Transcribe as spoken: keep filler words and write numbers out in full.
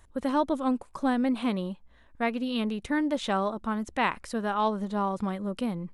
With the help of Uncle Clem and Henny, Raggedy Andy turned the shell upon its back so that all of the dolls might look in.